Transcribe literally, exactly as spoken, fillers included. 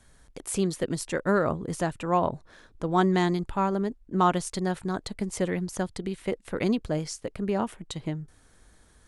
It seems that Mister Earl is, after all, the one man in Parliament modest enough not to consider himself to be fit for any place that can be offered to him.